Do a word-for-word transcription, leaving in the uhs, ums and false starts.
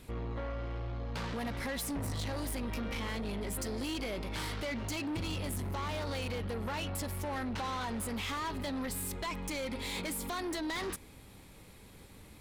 When a person's chosen companion is deleted, their dignity is violated. The right to form bonds and have them respected is fundamental.